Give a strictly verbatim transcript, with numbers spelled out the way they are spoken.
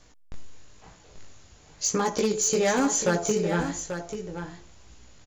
смотреть сериал сваты два